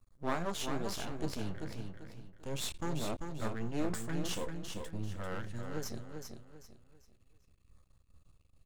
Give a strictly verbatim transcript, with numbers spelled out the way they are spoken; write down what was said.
While she was at the deanery, there sprung up a renewed friendship between her and Lizzie.